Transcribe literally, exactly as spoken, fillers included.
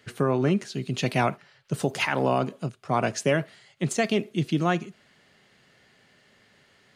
referral link so you can check out the full catalog of products there. And second, if you'd like